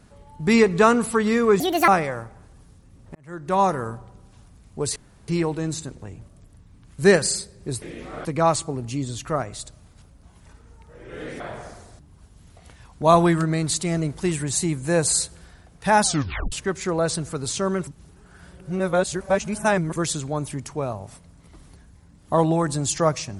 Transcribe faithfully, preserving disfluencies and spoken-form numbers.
Be it done for you as you desire. And her daughter was healed instantly. This is the gospel of Jesus Christ. While we remain standing, please receive this passage of Scripture lesson for the sermon, verses one through twelve. Our Lord's instruction.